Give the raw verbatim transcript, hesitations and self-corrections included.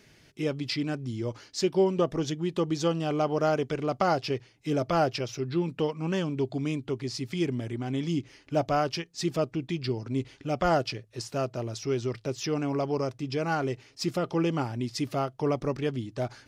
e avvicina a Dio. Secondo, ha proseguito, bisogna lavorare per la pace e la pace, ha soggiunto, non è un documento che si firma e rimane lì, la pace si fa tutti i giorni, la pace, è stata la sua esortazione, è un lavoro artigianale, si fa con le mani, si fa con la propria vita.